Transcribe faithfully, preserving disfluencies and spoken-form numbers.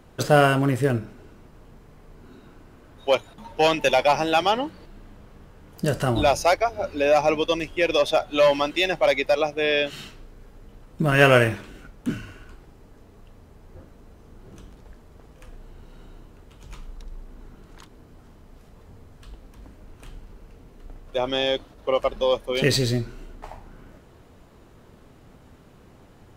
Esta munición. Pues ponte la caja en la mano. Ya estamos. La sacas, le das al botón izquierdo, o sea, lo mantienes para quitarlas de... Bueno, ya lo haré. Déjame colocar todo esto bien. Sí, sí, sí.